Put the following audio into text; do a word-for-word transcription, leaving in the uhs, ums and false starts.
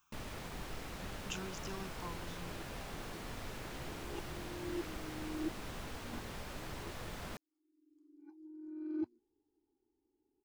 Джой, сделай паузу.